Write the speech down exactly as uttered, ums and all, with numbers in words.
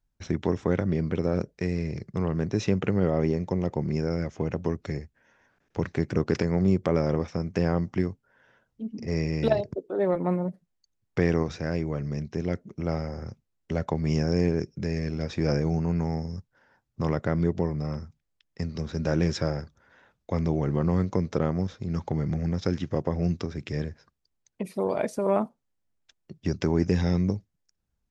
Estoy por fuera. A mí en verdad eh, normalmente siempre me va bien con la comida de afuera porque, porque creo que tengo mi paladar bastante amplio. Ujú. La eh, disfruto de igual manera. pero o sea, igualmente la, la, la comida de, de la ciudad de uno no, no la cambio por nada. Entonces dale, o sea, cuando vuelva nos encontramos y nos comemos una salchipapa juntos si quieres. Eso va, eso va. Yo te voy dejando